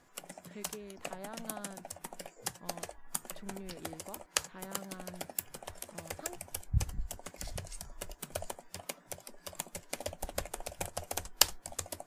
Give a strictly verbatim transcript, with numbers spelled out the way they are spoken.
되게 다양한 어, 종류의 일과 다양한 어, 상